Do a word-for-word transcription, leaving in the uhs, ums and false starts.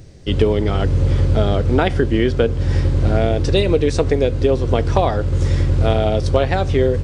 Doing uh, uh, knife reviews, but uh, today I'm going to do something that deals with my car. Uh, so what I have here